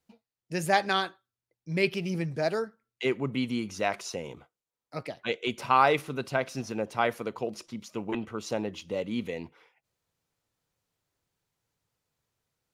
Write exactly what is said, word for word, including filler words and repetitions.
does that not make it even better? It would be the exact same. Okay. A, a tie for the Texans and a tie for the Colts keeps the win percentage dead even.